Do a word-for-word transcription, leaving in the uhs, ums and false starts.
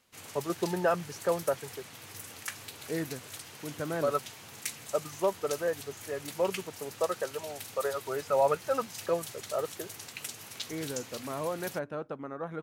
فبيطلب مني اعمل ديسكاونت عشان كده. ايه ده وانت مالك؟ فانا اه بالظبط انا بالي، بس يعني برضه كنت مضطر اكلمه بطريقه كويسه وعملت له ديسكاونت، انت عارف كده. ايه ده؟ طب ما هو نفع اهو. طب ما انا اروح